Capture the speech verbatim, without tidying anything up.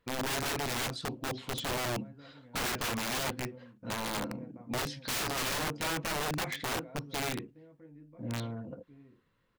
mais alinhado, seu corpo funcionando corretamente. Uh, nesse caso, eu tenho aprendido bastante, porque uh,